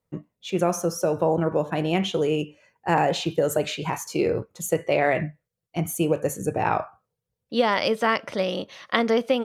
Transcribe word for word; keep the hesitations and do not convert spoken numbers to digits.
she's also so vulnerable financially. Uh, she feels like she has to to sit there and and see what this is about. Yeah, exactly. And I think